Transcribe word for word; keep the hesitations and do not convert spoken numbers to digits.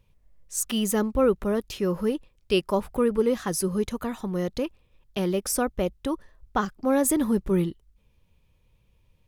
ski জাম্পৰ ওপৰত থিয় হৈ টে'ক অফ কৰিবলৈ সাজু হৈ থকাৰ সময়তে এলেক্সৰ পেটটো পাক মৰা যেন হৈ পৰিল